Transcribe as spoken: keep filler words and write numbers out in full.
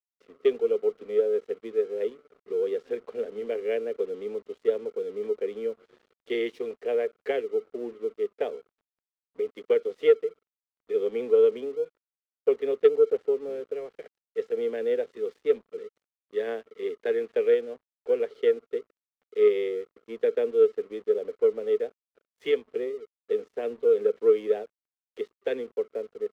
Si tengo la oportunidad de servir desde ahí, lo voy a hacer con la misma gana, con el mismo entusiasmo, con el mismo cariño que he hecho en cada cargo público que he estado. veinticuatro siete, de domingo a domingo, porque no tengo otra forma de trabajar. Esa mi manera ha sido siempre, ya eh, estar en terreno, con la gente, eh, y tratando de servir de la mejor manera, siempre pensando en la prioridad que es tan importante en este